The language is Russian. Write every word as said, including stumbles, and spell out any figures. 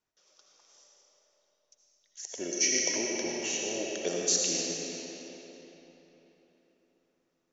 включи группу соу энд скин.